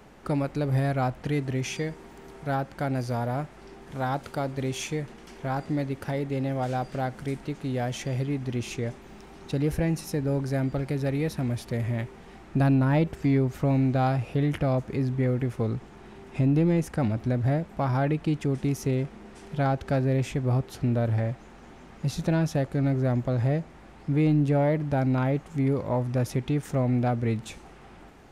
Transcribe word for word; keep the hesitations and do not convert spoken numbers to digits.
का मतलब है रात्रि दृश्य, रात का नज़ारा। रात का दृश्य, रात में दिखाई देने वाला प्राकृतिक या शहरी दृश्य। चलिए फ्रेंड्स, इसे दो एग्जाम्पल के ज़रिए समझते हैं। The night view from the hill top is beautiful. Hindi में इसका मतलब है पहाड़ी की चोटी से रात का दृश्य बहुत सुंदर है। इसी तरह सेकंड एग्जांपल है we enjoyed the night view of the city from the bridge.